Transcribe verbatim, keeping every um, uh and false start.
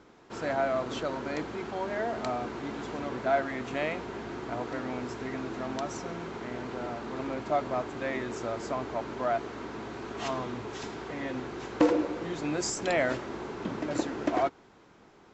Say hi to all the Shallow Bay people here. Uh, we just went over Diarrhea Jane. I hope everyone's digging the drum lesson. And uh, what I'm going to talk about today is a song called Breath. Um, and using this snare, that's your